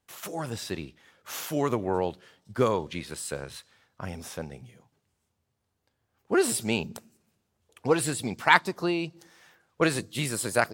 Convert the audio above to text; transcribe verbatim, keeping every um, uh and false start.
for the city, for the world. Go, Jesus says, I am sending you. What does this mean? What does this mean practically? What is it Jesus exactly